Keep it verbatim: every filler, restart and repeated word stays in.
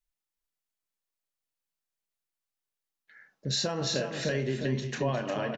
The sunset faded into twilight.